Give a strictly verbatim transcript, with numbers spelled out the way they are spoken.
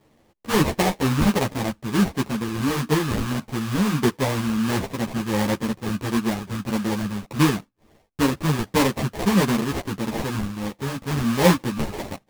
Questa è un'altra caratteristica dell'elemento umano che non depone in nostra favore per quanto riguarda il problema del clima, perché la percezione del rischio personale è un po' molto bassa